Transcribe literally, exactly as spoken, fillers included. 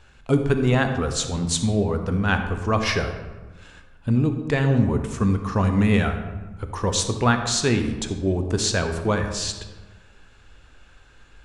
Open the atlas once more at the map of Russia and look downward from the Crimea across the Black Sea toward the southwest.